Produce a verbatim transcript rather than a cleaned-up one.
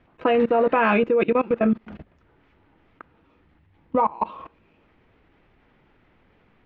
playing's all about. You do what you want with them. Raw.